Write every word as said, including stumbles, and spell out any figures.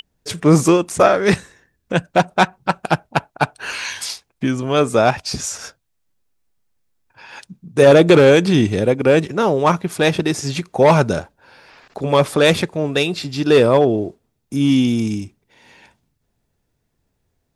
Tipo os outros, sabe? Fiz umas artes. Era grande, era grande. Não, um arco e flecha desses de corda, com uma flecha com dente de leão e